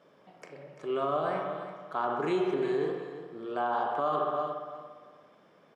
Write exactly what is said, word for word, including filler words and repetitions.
Teloy kabrik ne lapok.